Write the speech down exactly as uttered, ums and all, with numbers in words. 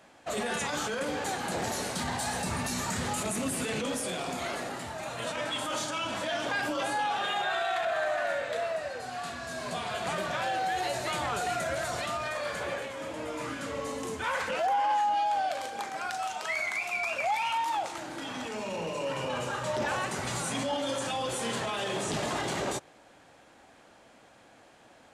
In der Tasche? Was musst du denn loswerden? Ich hab nicht verstanden, wer hat Geburtstag?